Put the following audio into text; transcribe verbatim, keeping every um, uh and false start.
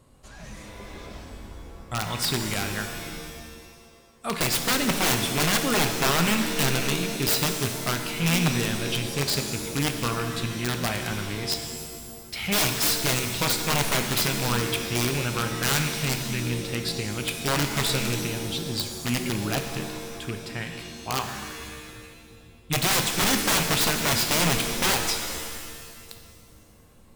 Alright, let's see what we got here. Okay, Spreading Flames. Whenever a burning enemy is hit with arcane damage and takes up to three burn to nearby enemies, tanks gain plus twenty-five percent more H P whenever a non-tank minion takes damage. forty percent of the damage is redirected to a tank. Wow. You deal twenty-five percent less damage, but